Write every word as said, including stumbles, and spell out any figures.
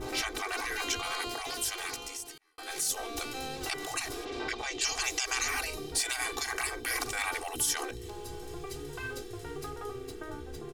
Centrale principale della produzione artistica del Sud. Eppure, a quei giovani temerari si deve ancora gran parte della rivoluzione.